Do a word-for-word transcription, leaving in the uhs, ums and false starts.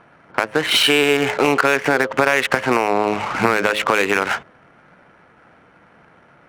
Asta și încă sunt recuperat și ca să nu, nu ne dau și colegilor.